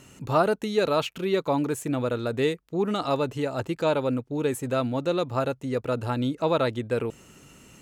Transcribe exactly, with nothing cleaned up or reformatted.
ಭಾರತೀಯ ರಾಷ್ಟ್ರೀಯ ಕಾಂಗ್ರೆಸ್ಸಿನವರಲ್ಲದೆ ಪೂರ್ಣ ಅವಧಿಯ ಅಧಿಕಾರವನ್ನು ಪೂರೈಸಿದ ಮೊದಲ ಭಾರತೀಯ ಪ್ರಧಾನಿ ಅವರಾಗಿದ್ದರು.